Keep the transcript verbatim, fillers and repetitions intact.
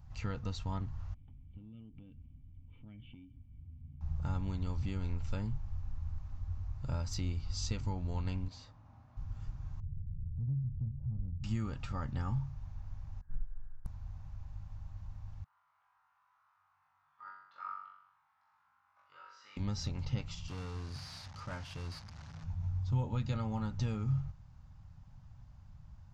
accurate, this one. It's a little bit crashy um, when you're viewing the thing. Uh, see several warnings. This is just how to view it right now. See missing textures, crashes. So what we're gonna want to do